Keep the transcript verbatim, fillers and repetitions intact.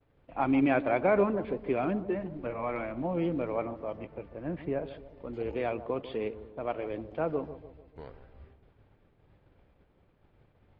A mí me atracaron, efectivamente, me robaron el móvil, me robaron todas mis pertenencias. Cuando llegué al coche estaba reventado.